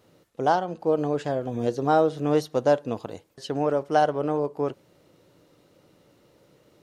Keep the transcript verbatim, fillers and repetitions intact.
پلار هم کور نه وشاړم، زما اوس نو هېڅ په درد نه خورې چې مور او پلار به نه وه کور.